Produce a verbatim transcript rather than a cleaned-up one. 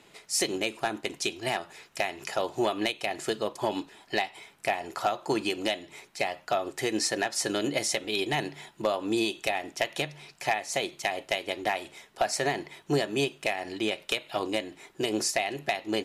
ซึ่งในความเป็นจริงแล้วการเข้าร่วมในการฝึกอบรมและการขอกู้ยืมเงินจากกองทุนสนับสนุน เอส เอ็ม อี นั้นบ่มีการจัดเก็บค่าใช้จ่ายแต่อย่างใดเพราะฉะนั้นเมื่อมีการเรียกเก็บเอาเงิน หนึ่งแสนแปดหมื่น